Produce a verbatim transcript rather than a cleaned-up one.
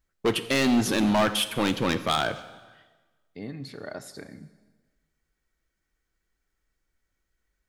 which ends in March twenty twenty-five. Interesting.